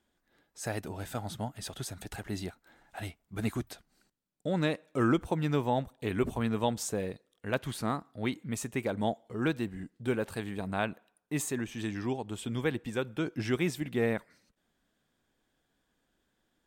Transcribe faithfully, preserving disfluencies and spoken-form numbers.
Ça aide au référencement et surtout ça me fait très plaisir. Allez, bonne écoute. On est le premier novembre et le premier novembre c'est la Toussaint, oui, mais c'est également le début de la trêve hivernale et c'est le sujet du jour de ce nouvel épisode de Juris Vulgaire.